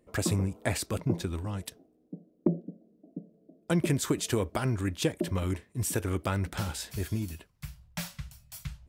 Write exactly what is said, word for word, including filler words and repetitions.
pressing the S button to the right, and can switch to a band reject mode instead of a band pass if needed.